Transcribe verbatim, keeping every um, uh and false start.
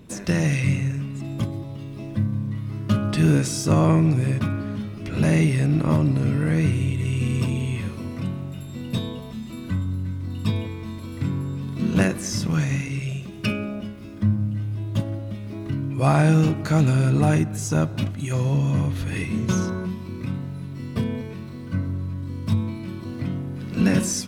Days to a song that playing on the radio. Let's sway while color lights up your face. Let's